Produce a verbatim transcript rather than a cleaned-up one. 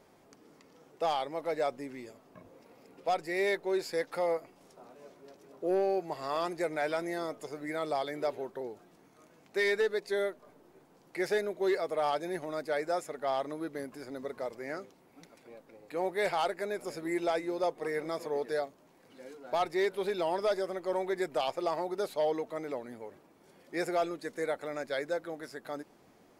धार्मिक आज़ादी भी आ, पर जे कोई सिख वो महान जरनैलों दीयां तस्वीरां ला लैंदा फोटो, तो ये किसी नूं कोई इतराज़ नहीं होना चाहिए। सरकार नूं भी बेनती सनिबर करते हैं, क्योंकि हर एक ने तस्वीर लाई उहदा प्रेरणा स्रोत आ, पर जे तुसीं लाउण दा यतन करोगे, जे दस लाओगे तो सौ लोगों ने लाउणी होर। इस गल नूं चित्ते रख लेना चाहिए, क्योंकि सिखां दी